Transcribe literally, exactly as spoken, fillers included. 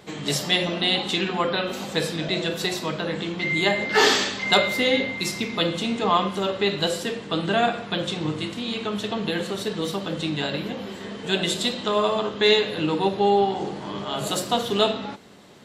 जिसमें हमने chilled water facility जब से इस वाटर एटीएम में दिया है तब से इसकी पंचिंग जो आमतौर पे दस से पंद्रह पंचिंग होती थी, ये कम से कम डेढ़ सौ से दो सौ पंचिंग जा रही है, जो निश्चित तौर पे लोगों को सस्ता सुलभ